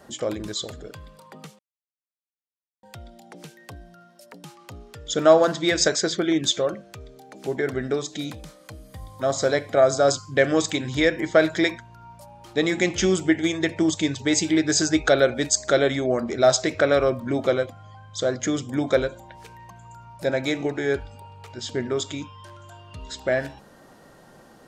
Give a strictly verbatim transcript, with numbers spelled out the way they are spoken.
installing the software. So now once we have successfully installed, go to your Windows key. Now select Trasda's demo skin. Here if I'll click, then you can choose between the two skins. Basically this is the color, which color you want, elastic color or blue color. So I'll choose blue color. Then again go to your this Windows key, expand.